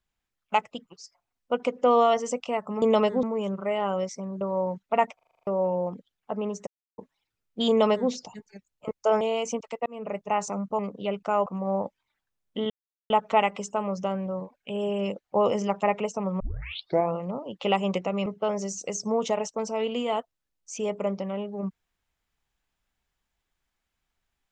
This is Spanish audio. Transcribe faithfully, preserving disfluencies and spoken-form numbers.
prácticos, porque todo a veces se queda como, y no me gusta muy enredado, es en lo práctico administrativo, y no me Mm, gusta. entiendo. Entonces siento que también retrasa un poco y al cabo como l- la cara que estamos dando, eh, o es la cara que le estamos mostrando, ¿no? Y que la gente también, entonces es mucha responsabilidad si de pronto en algún